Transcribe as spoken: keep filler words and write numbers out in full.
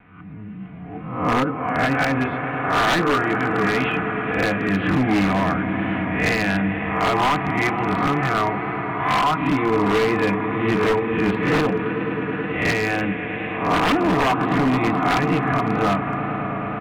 I, I, this library of information is who we are, and I want to be able to somehow talk to you in a way that you don't just build. And one of those opportunities I think comes up